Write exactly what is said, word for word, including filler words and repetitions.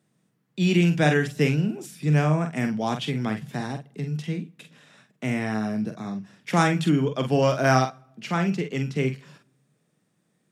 eating better things, you know, and watching my fat intake, and um, trying to avoid, uh, trying to intake